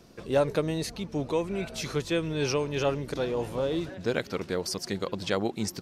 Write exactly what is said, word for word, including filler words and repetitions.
Jan Kamieński, pułkownik, cichociemny żołnierz Armii Krajowej. Dyrektor białostockiego oddziału Instytutu